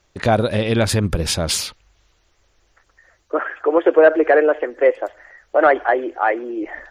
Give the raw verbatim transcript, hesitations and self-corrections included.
en las empresas? ¿Cómo se puede aplicar en las empresas? Bueno, hay, hay, hay